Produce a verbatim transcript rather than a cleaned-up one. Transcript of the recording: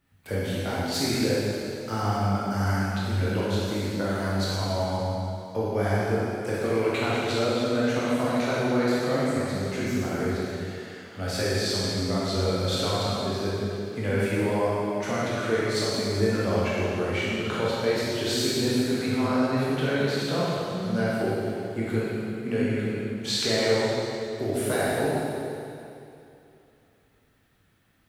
then keep that secret. Um, and you know, lots of these brands are aware that they've got a lot of cash reserves and they're trying to find clever ways of growing things. And the truth of the matter is, and I say this as someone who runs a, a startup, is that, you know, if you are trying to create something within a large corporation, the cost base is just significantly higher than if you're doing it as a startup. And therefore, you can, you know, you can scale or fail